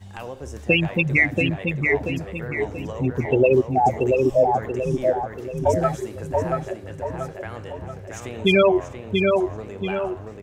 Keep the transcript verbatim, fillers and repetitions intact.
Same thing here, same thing here, same thing here. You can delay it, you can delay it, delay it, delay it. You know, you know, you know, you know.